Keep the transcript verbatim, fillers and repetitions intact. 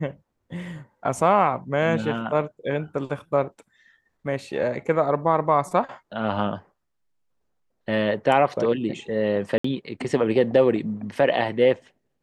أصعب. ماشي، آه. اخترت، أنت اللي اخترت. ماشي، آه، كده أربعة أربعة صح؟ اها. آه. تعرف طيب تقول لي ماشي. آه. فريق كسب قبل كده الدوري بفرق اهداف